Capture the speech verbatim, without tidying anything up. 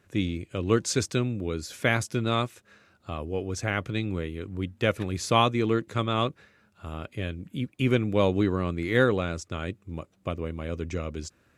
the alert system was fast enough, uh, what was happening. We, we definitely saw the alert come out. Uh, and e- even while we were on the air last night, my, by the way, my other job is